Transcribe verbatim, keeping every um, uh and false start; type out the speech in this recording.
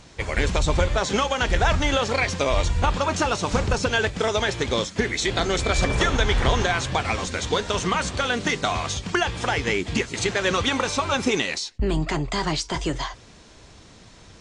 Con estas ofertas no van a quedar ni los restos. Aprovecha las ofertas en electrodomésticos y visita nuestra sección de microondas para los descuentos más calentitos. Black Friday, diecisiete de noviembre solo en cines. Me encantaba esta ciudad.